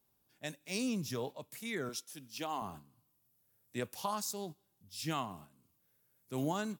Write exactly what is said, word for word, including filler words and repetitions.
an angel appears to John, the apostle John, the one